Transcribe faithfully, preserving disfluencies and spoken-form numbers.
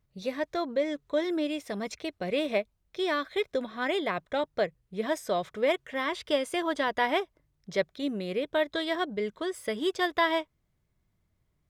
यह तो बिलकुल मेरी समझ के परे है कि आख़िर तुम्हारे लैपटॉप पर यह सॉफ़्टवेयर क्रैश कैसे हो जाता है, जबकि मेरे पर तो यह बिलकुल सही चलता है।